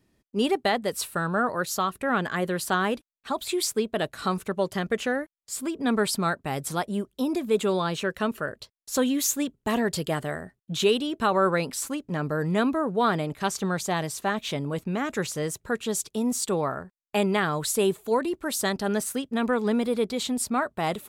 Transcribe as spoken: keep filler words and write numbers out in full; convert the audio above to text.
Need a bed that's firmer or softer on either side? Helps you sleep at a comfortable temperature? Sleep Number smart beds let you individualize your comfort, so you sleep better together. J D Power ranks Sleep Number number one in customer satisfaction with mattresses purchased in-store. And now, save forty percent on the Sleep Number limited edition smart bed